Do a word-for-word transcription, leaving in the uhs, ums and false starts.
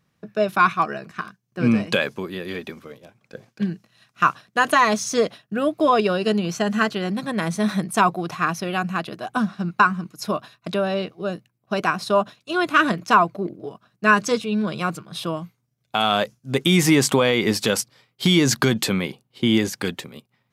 被发好人卡，对不对？嗯、对，不也有一点不一样，对。对嗯，好，那再来是，如果有一个女生，她觉得那个男生很照顾她，所以让她觉得嗯很棒很不错，她就会问回答说，因为他很照顾我。那这句英文要怎么说？ Uh, the easiest way is just, he is good to me. He is good to me.